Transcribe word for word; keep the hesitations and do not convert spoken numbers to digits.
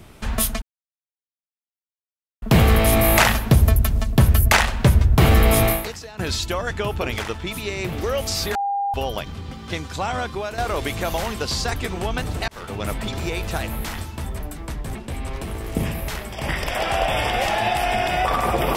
It's an historic opening of the P B A World Series bowling. Can Clara Guerrero become only the second woman ever to win a P B A title?